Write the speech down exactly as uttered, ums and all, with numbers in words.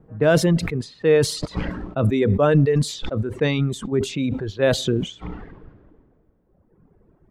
doesn't consist of the abundance of the things which he possesses.